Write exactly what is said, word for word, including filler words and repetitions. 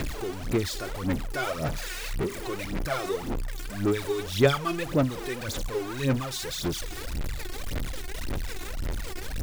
con qué está conectada, eh, conectado. Luego llámame cuando tengas problemas. Eso es